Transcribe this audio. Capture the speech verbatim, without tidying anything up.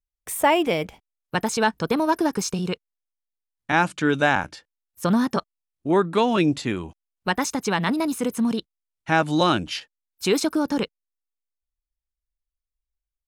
excited. 私はとてもワクワクしている。After that. その後。We're going to. 私たちは何々するつもり。Have lunch. 昼食をとる。